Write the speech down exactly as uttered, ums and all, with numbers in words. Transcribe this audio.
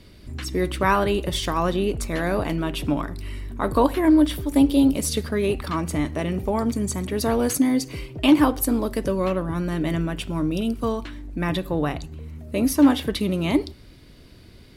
spirituality, astrology, tarot, and much more. Our goal here on Witchful Thinking is to create content that informs and centers our listeners and helps them look at the world around them in a much more meaningful, magical way. Thanks so much for tuning in.